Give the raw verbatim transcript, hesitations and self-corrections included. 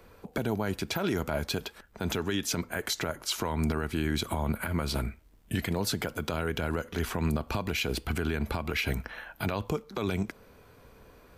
What better way to tell you about it than to read some extracts from the reviews on Amazon? You can also get the diary directly from the publishers, Pavilion Publishing, and I'll put the link